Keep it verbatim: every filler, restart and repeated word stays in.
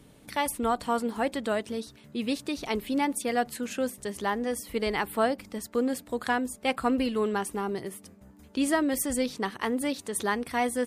Kreis Nordhausen heute deutlich, wie wichtig ein finanzieller Zuschuss des Landes für den Erfolg des Bundesprogramms der Kombilohnmaßnahme ist. Dieser müsse sich nach Ansicht des Landkreises